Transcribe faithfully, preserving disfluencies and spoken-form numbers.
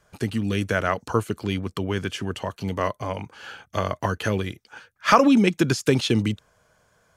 I think you laid that out perfectly with the way that you were talking about um, uh, R. Kelly. How do we make the distinction between